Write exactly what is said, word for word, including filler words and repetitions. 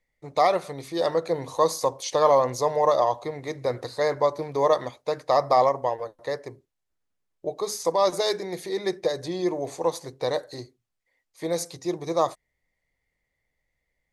انت عارف ان في اماكن خاصة بتشتغل على نظام ورقي عقيم جدا؟ تخيل بقى تمضي ورق محتاج تعدي على اربع مكاتب، وقصة بقى، زائد ان في قلة تقدير وفرص للترقي. في ناس كتير بتتعب